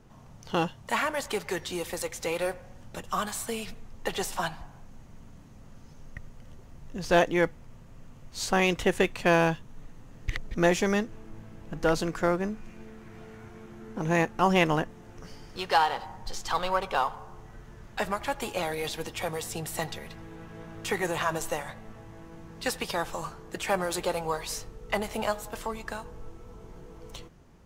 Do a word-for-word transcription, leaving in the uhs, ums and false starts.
Huh. The hammers give good geophysics data, but honestly, they're just fun. Is that your scientific uh, measurement? A dozen Krogan? I'll, ha I'll handle it. You got it. Just tell me where to go. I've marked out the areas where the tremors seem centered. Trigger the hammers there. Just be careful. The tremors are getting worse. Anything else before you go?